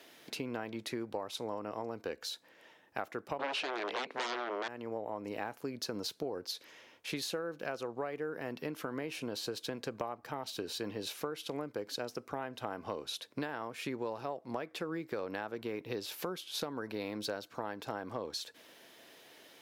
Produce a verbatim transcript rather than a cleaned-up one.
nineteen ninety-two Barcelona Olympics. After publishing an eight-volume manual on the athletes and the sports, she served as a writer and information assistant to Bob Costas in his first Olympics as the primetime host. Now she will help Mike Tirico navigate his first Summer Games as primetime host.